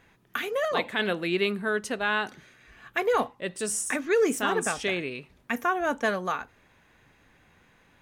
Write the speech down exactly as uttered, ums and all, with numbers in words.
I know. Like, kind of leading her to that. I know. It just I really thought about shady. That. I thought about that a lot.